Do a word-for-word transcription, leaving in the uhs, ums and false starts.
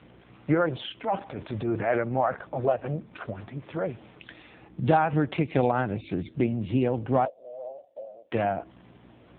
You're instructed to do that in Mark eleven twenty-three. Diverticulitis is being healed right now. Uh,